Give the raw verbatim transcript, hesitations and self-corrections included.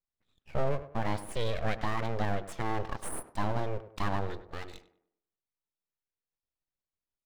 Who would I see regarding the return of stolen government money?